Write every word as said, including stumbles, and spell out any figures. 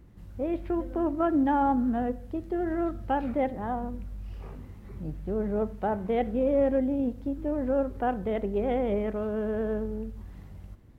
Et sous pour bonhomme qui toujours par derrière, qui toujours par derrière lui, qui toujours par derrière.